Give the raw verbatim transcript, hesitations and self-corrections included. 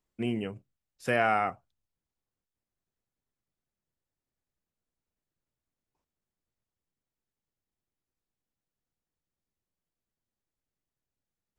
niño. O sea,